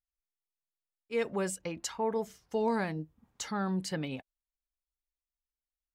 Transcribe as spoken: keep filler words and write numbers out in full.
It was a total foreign term to me.